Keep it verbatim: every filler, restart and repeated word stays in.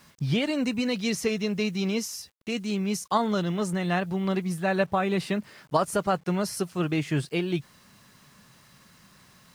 Yerin dibine girseydin dediğiniz, dediğimiz anlarımız neler? Bunları bizlerle paylaşın. WhatsApp hattımız sıfır beş yüz elli